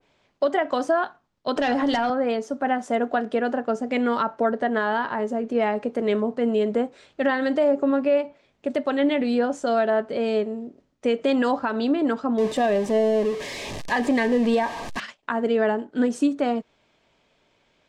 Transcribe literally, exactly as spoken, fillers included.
Otra cosa, otra vez al lado de eso, para hacer cualquier otra cosa que no aporta nada a esas actividades que tenemos pendientes, y realmente es como que, que te pone nervioso, ¿verdad? Eh, te, te enoja, a mí me enoja mucho a veces el- al final del día, ay, Adri, ¿verdad? No hiciste